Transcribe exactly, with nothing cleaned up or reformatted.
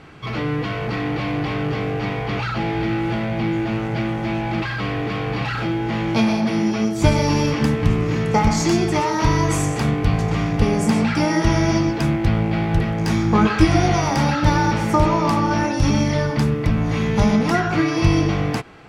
Anything that she does isn't good or good enough for you and your breed.